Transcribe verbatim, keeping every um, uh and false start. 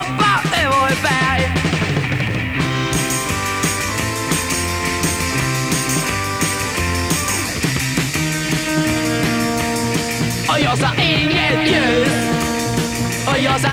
Och jag sa inget ljus. Och jag sa